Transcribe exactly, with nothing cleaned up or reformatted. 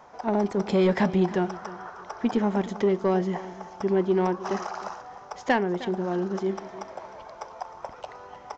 Avanza, ok, ho capito. Qui ti fa fare tutte le cose prima di notte. Strano che c'è un cavallo così.